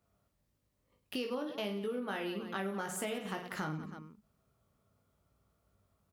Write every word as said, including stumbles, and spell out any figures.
কেৱল এন্দুৰ মাৰিম আৰু মাছেৰে ভাত খাম